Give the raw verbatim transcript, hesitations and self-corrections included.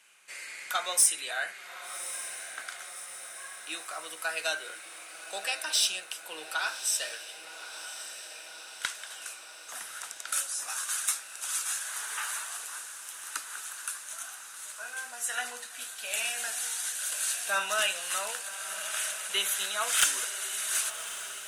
cabo auxiliar e o cabo do carregador. Qualquer caixinha que colocar serve. Vamos lá. Ah, mas ela é muito pequena. Tamanho não define a altura.